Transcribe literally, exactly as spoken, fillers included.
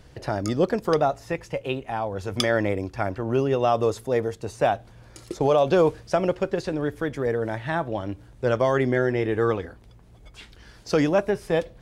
Time. You're looking for about six to eight hours of marinating time to really allow those flavors to set. So what I'll do is I'm going to put this in the refrigerator, and I have one that I've already marinated earlier. So you let this sit